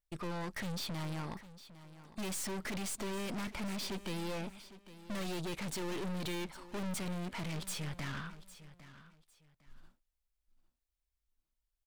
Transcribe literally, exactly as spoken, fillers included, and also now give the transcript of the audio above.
그리고 근신하여 예수 그리스도에 나타나실 때에 너희에게 가져올 은혜를 온전히 바랄지어다.